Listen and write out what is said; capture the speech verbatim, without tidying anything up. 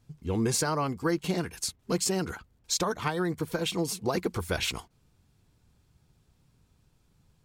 you'll miss out on great candidates like Sandra. Start hiring professionals like a professional.